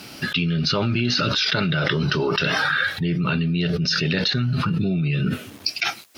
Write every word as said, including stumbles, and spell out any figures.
dienen Zombies als Standarduntote, neben animierten Skeletten und Mumien.